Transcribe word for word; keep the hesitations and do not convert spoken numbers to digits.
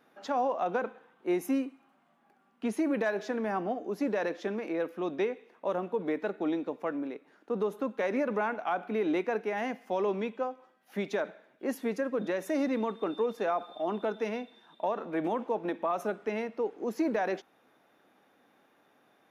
अच्छा हो अगर एसी किसी भी डायरेक्शन में हम हो उसी डायरेक्शन में एयर फ्लो दे और हमको बेहतर कूलिंग कंफर्ट मिले। तो दोस्तों कैरियर ब्रांड आपके लिए लेकर के आए हैं फॉलो मी का फीचर। इस फीचर को जैसे ही रिमोट कंट्रोल से आप ऑन करते हैं और रिमोट को अपने पास रखते हैं तो उसी डायरेक्शन